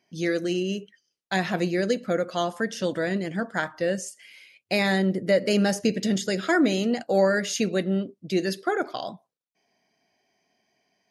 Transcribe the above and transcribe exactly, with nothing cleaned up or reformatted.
yearly, I have a yearly protocol for children in her practice, and that they must be potentially harming or she wouldn't do this protocol.